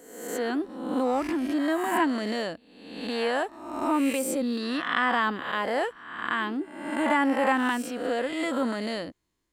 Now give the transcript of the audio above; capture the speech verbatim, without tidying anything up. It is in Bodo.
जों न'आव थांफिननो मोजां मोनो। बेयो खम बेसेननि आराम आरो आं गोदान गोदान मानसिफोर लोगो मोनो।